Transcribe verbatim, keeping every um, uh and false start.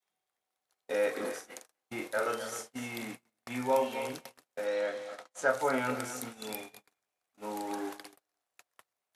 É, eu sei que ela disse que viu alguém é, se apoiando assim no,